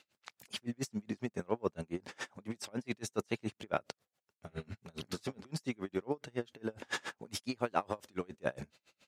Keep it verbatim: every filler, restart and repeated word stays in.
ich will wissen, wie das mit den Robotern geht. Und wie zahlen sie das tatsächlich privat? Also das sind wir günstiger wie die Roboterhersteller und ich gehe halt auch auf die Leute ein.